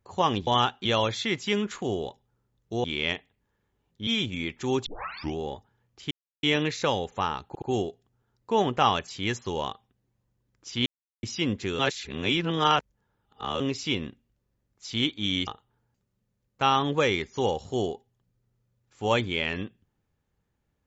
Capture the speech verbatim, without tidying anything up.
况曰有事经处，吾也。亦与诸主听受法故，共道其所。其信者谁呢？恩信，其以当为作护。佛言：